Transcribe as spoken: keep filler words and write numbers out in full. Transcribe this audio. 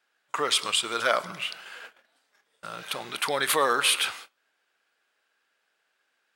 Christmas if it happens. Uh, it's on the twenty-first.